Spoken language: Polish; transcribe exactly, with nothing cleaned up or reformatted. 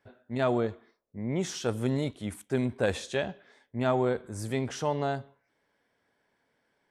miały niższe wyniki w tym teście, miały zwiększone